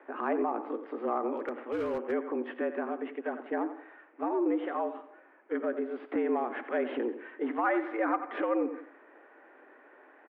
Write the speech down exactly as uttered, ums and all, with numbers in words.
Heimat sozusagen oder frühere Wirkungsstätte, habe ich gedacht, ja, warum nicht auch über dieses Thema sprechen? Ich weiß, ihr habt schon